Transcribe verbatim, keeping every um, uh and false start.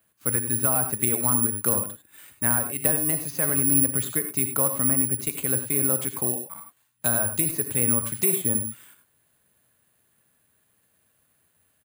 for the desire to be at one with God. Now, it doesn't necessarily mean a prescriptive God from any particular theological uh, discipline or tradition,